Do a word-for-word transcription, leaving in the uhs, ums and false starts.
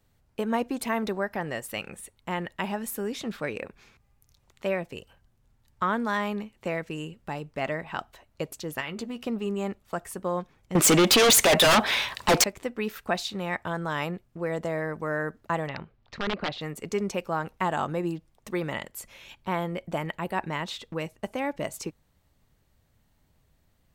It might be time to work on those things, and I have a solution for you. Therapy. Online therapy by BetterHelp. It's designed to be convenient, flexible, and suited to your schedule. I took the brief questionnaire online where there were, I don't know, twenty questions. It didn't take long at all, maybe three minutes. And then I got matched with a therapist who